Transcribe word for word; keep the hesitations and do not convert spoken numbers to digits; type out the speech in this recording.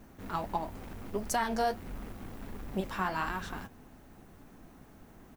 เอาออกลูกจ้างก็มีภาระค่ะ